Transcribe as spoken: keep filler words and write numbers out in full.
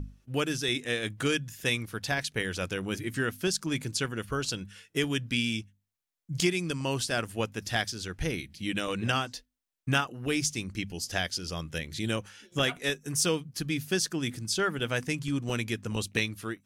what is a, a good thing for taxpayers out there. If you're a fiscally conservative person, it would be getting the most out of what the taxes are paid, you know, yes. not not wasting people's taxes on things, you know, like, yeah. and so to be fiscally conservative, I think you would want to get the most bang for